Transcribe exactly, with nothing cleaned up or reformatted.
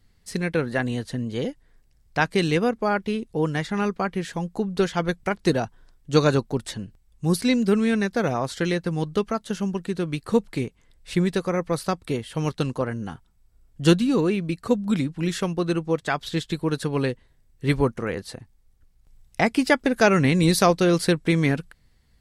Senator জানিয়েছেন যে তাকে লেবার পার্টি ও ন্যাশনাল পার্টির সংক্ষুব্ধ সাবেক প্রার্থীরা যোগাযোগ করছেন। মুসলিম ধর্মীয় নেতারা অস্ট্রেলিয়াতে মধ্যপ্রাচ্য সম্পর্কিত বিক্ষোভকে সীমিত করার প্রস্তাবকে সমর্থন করেন না, যদিও এই বিক্ষোভগুলি পুলিশ সম্পদের উপর চাপ সৃষ্টি করেছে বলে রিপোর্ট রয়েছে। একই চাপের কারণে নিউ সাউথ ওয়েলসের প্রিমিয়ার